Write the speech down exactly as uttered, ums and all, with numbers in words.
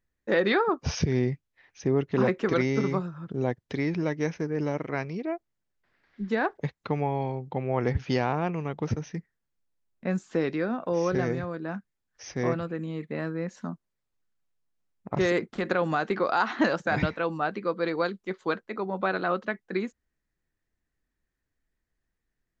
¿Serio? Sí, sí, porque la Ay, qué actriz, perturbador. la actriz, la que hace de la Ranira, ¿Ya? es como, como lesbiana, una cosa así. ¿En serio? Hola, mi Sí, abuela. Oh, sí. no tenía idea de eso. Así- Qué, qué traumático. Ah, o sea, no traumático, pero igual qué fuerte como para la otra actriz.